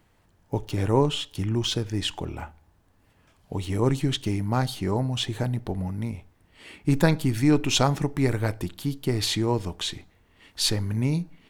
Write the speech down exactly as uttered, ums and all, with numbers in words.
Ο καιρός κυλούσε δύσκολα. Ο Γεώργιος και η Μάχη όμως είχαν υπομονή. Ήταν και οι δύο τους άνθρωποι εργατικοί και αισιόδοξοι, σεμνοί